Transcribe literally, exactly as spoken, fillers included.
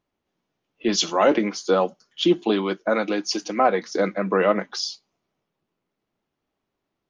His writings dealt chiefly with annelid systematics and embryonics.